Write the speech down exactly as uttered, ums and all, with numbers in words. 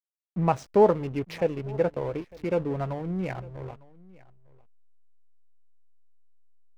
ma stormi di uccelli migratori si radunano ogni anno là.